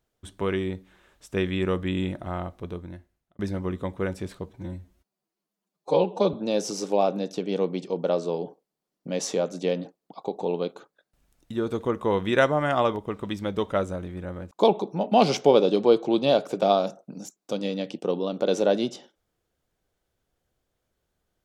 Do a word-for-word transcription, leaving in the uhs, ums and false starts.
úspory z tej výroby a podobne, aby sme boli konkurencieschopní. Koľko dnes zvládnete vyrobiť obrazov? Mesiac, deň, akokoľvek? Ide o to, koľko vyrábame, alebo koľko by sme dokázali vyrábať? Koľko, m- môžeš povedať oboje kľudne, ak teda to nie je nejaký problém prezradiť.